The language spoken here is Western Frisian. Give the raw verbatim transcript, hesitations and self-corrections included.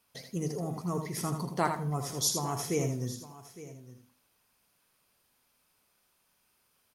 yn it oanknoopjen fan kontakten mei folslein frjemden.